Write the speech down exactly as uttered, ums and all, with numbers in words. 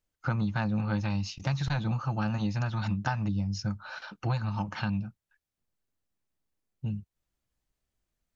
和米饭融合在一起，但就算融合完了，也是那种很淡的颜色，不会很好看的。嗯。